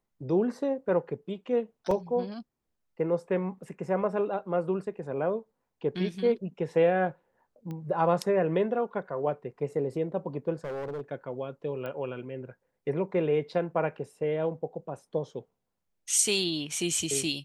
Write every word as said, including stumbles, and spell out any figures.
dulce, pero que pique poco, uh-huh. que no esté, que sea más, más dulce que salado, que pique uh-huh. y que sea a base de almendra o cacahuate, que se le sienta poquito el sabor del cacahuate o la, o la almendra. Es lo que le echan para que sea un poco pastoso. Sí, sí, sí, sí, sí.